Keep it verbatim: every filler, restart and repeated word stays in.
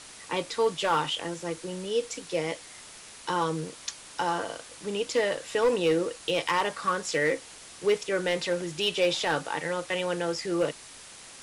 I told Josh, I was like, we need to get, um, uh, we need to film you at a concert with your mentor, who's D J Shub. I don't know if anyone knows who